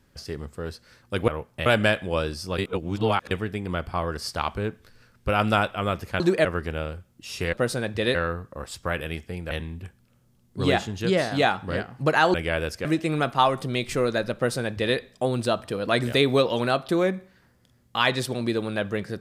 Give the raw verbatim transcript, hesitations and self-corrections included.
statement first. Like what, what I meant was like everything in my power to stop it, but I'm not. I'm not the kind of ever gonna share person that did it or, or spread anything that end relationships. Yeah, yeah, yeah. Right? yeah. But I will a guy that's got everything in my power to make sure that the person that did it owns up to it. Like yeah. they will own up to it. I just won't be the one that brings it